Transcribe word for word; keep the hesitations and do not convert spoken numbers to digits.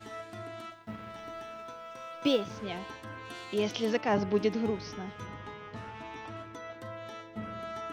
Песня, если заказ будет грустно.